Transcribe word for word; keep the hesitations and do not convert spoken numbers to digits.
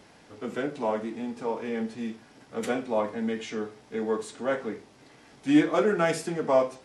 event log, the Intel A M T event log, and make sure it works correctly. The other nice thing about